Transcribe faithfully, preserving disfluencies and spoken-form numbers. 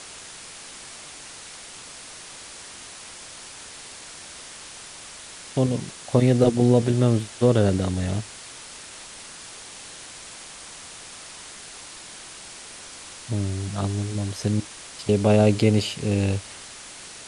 Onu Konya'da bulabilmemiz zor herhalde ama ya. Hmm, anladım. Senin şey bayağı geniş. e,